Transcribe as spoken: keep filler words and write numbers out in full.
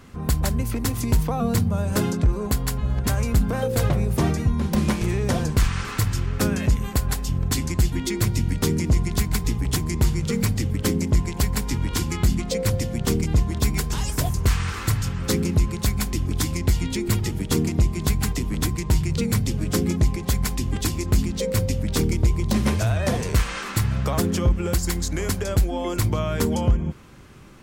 And if you if you fall in my hand, oh, now you perfectly for me, yeah. Hey, jiggy jiggy jiggy jiggy jiggy jiggy jiggy jiggy jiggy jiggy jiggy jiggy jiggy jiggy jiggy jiggy jiggy jiggy jiggy jiggy. Count your blessings, name them one by one.